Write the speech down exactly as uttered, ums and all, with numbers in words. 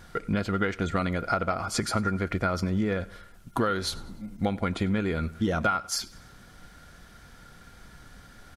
net immigration is running at, at about six hundred fifty thousand a year, grows one point two million. Yeah. That's